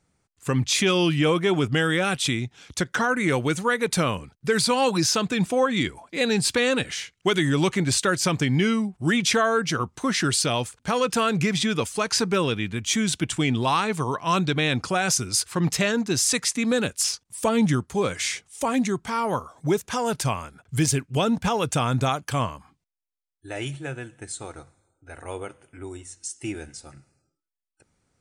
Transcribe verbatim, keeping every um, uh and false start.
From chill yoga with mariachi to cardio with reggaeton, there's always something for you, and in Spanish. Whether you're looking to start something new, recharge, or push yourself, Peloton gives you the flexibility to choose between live or on-demand classes from ten to sixty minutes. Find your push, find your power with Peloton. Visit one peloton dot com. La Isla del Tesoro, de Robert Louis Stevenson.